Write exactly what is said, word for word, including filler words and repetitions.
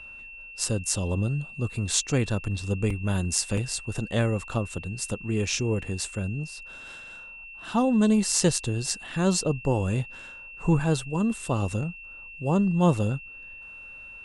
said Solomon, looking straight up into the big man's face with an air of confidence that reassured his friends. "How many sisters has a boy who has one father, one mother,